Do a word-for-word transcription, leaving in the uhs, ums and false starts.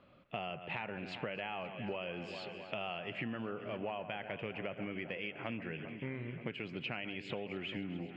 uh, pattern spread out was, uh, if you remember a while back, I told you about the movie The eight hundred, mm-hmm. which was the Chinese soldiers who